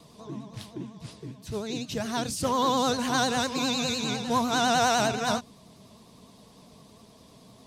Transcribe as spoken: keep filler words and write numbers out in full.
تویی که هر سال حرمی محرم